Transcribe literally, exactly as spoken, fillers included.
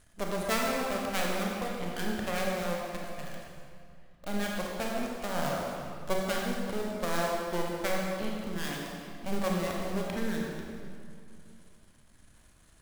The design was triumphant and unparalleled success, and at the seventh hour, the Sunday school bells did first each night, and the net returned.